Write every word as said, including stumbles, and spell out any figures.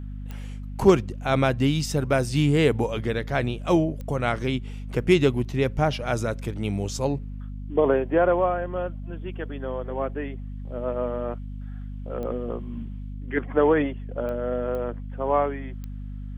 کورد ئامادەیی سەربازی هەیە بۆ ئەگەرەکانی ئەو قۆناغی کە پێی دەگوترێ پاش ئازادکردنی مووسڵ؟ بەڵێ دیارەوە ئێمە نزیکە بینەوە لەوادەی گرتنەوەی تەواوی